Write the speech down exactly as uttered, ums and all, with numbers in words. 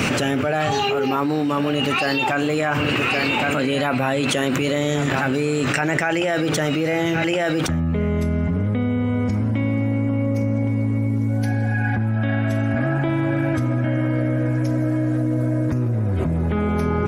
चाय पड़ा है और मामू मामू ने तो चाय निकाल लिया, हमने तो चाय निकाल। और ये रहा भाई चाय पी रहे हैं, अभी खाना खा लिया, अभी चाय पी रहे हैं, खा लिया अभी चाय।